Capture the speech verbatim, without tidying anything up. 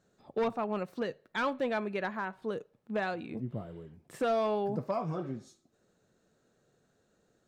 or if I want to flip. I don't think I'm gonna get a high flip value. You probably wouldn't. So the five hundreds,